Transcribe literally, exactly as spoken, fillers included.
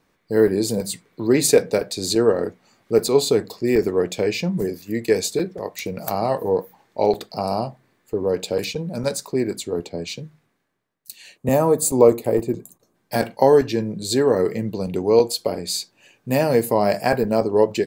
There it is, and it's reset that to zero. Let's also clear the rotation with, you guessed it, Option R or Alt R for rotation, and that's cleared its rotation. Now it's located at origin zero in Blender World Space. Now if I add another object